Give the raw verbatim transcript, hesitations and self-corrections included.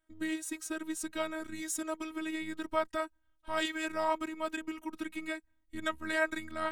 பேசிக் சர்வீஸுக்கான reasonable விலையை எதிர்பார்த்தா highway robbery மாதிரி bill கொடுத்துருக்கீங்க. என்ன விளையாடுறீங்களா?